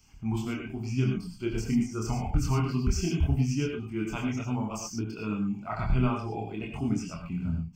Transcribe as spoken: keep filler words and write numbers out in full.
Da muss man halt improvisieren und deswegen ist dieser Song auch bis heute so ein bisschen improvisiert und wir zeigen jetzt einfach mal, was mit ähm, A Cappella so auch elektromäßig abgehen kann.